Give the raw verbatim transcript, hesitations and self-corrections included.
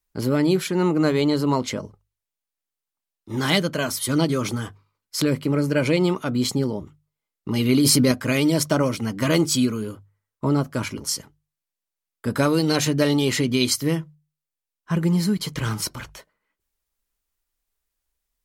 Звонивший на мгновение замолчал. «На этот раз все надежно», — с легким раздражением объяснил он. «Мы вели себя крайне осторожно, гарантирую». Он откашлялся. «Каковы наши дальнейшие действия?» «Организуйте транспорт»,